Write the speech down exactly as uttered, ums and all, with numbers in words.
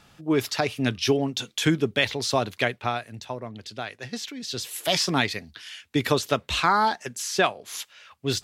worth taking a jaunt to the battle site of Gate Pa in Tauranga today. The history is just fascinating because the pa itself was